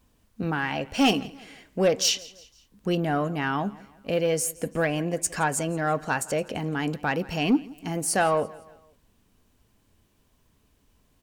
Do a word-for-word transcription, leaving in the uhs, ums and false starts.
my pain, which we know now it is the brain that's causing neuroplastic and mind-body pain. And so